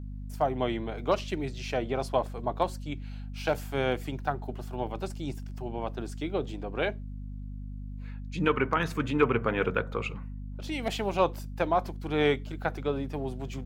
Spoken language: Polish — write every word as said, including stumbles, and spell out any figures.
I moim gościem jest dzisiaj Jarosław Makowski, szef think tanku Platformy Obywatelskiej, Instytutu Obywatelskiego. Dzień dobry. Dzień dobry Państwu, dzień dobry Panie redaktorze. Zacznijmy właśnie może od tematu, który kilka tygodni temu wzbudził